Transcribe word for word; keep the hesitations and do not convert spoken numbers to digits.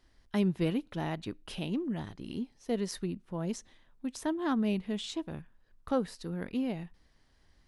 "I'm very glad you came, Ratty," said a sweet voice, which somehow made her shiver, close to her ear.